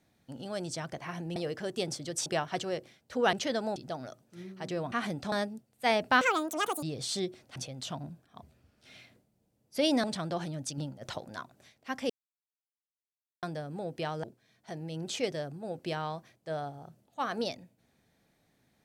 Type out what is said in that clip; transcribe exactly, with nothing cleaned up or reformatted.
因为你只要给它很明有一颗电池就起标，它就会突然确的目启动了，它就会往它很痛呢。在八号人主要特质也是往前冲，好，所以呢通常都很有经营的头脑，它可以这样的目标很明确的目标的画面。